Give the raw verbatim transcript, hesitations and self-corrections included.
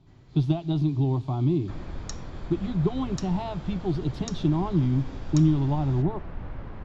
because that doesn't glorify me. But you're going to have people's attention on you when you're a lot of the world.